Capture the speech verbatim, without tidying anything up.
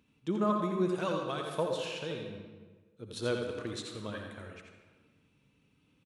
Do not be withheld by false shame, observed the priest for my encouragement.